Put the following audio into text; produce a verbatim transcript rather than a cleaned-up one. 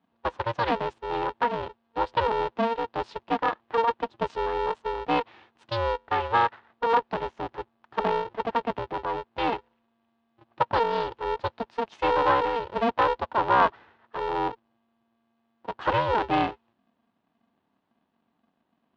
それぞれですね、やっぱりどうしても寝ていると湿気が溜まってきてしまいますので、月にいっかいはマットレスを壁に立てかけていただいて、特にちょっと通気性の悪いウレタンとかはあの軽いので